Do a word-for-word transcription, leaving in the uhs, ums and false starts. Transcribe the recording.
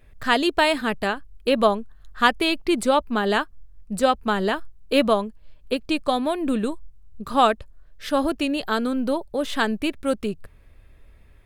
খালি পায়ে হাঁটা এবং হাতে একটি জপ মালা, জপ মালা এবং একটি কমণ্ডলু, ঘট সহ তিনি আনন্দ ও শান্তির প্রতীক।